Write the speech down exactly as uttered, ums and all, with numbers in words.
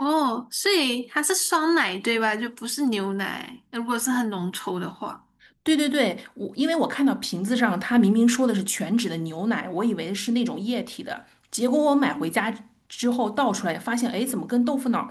哦，所以它是酸奶对吧？就不是牛奶。如果是很浓稠的话，对对对，我因为我看到瓶子上它明明说的是全脂的牛奶，我以为是那种液体的，结果我买回家之后倒出来，发现哎，怎么跟豆腐脑